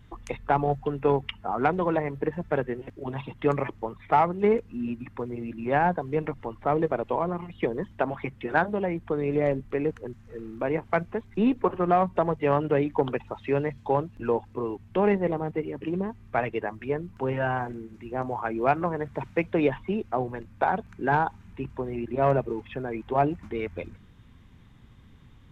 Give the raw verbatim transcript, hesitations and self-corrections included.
Estamos junto, hablando con las empresas para tener una gestión responsable y disponibilidad también responsable para todas las regiones. Estamos gestionando la disponibilidad del pellet en, en varias partes y por otro lado estamos llevando ahí conversaciones con los productores de la materia prima para que también puedan, digamos, ayudarnos en este aspecto y así aumentar la disponibilidad o la producción habitual de pellet.